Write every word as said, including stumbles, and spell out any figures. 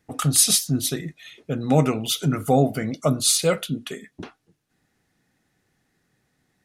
or consistency in models involving uncertainty.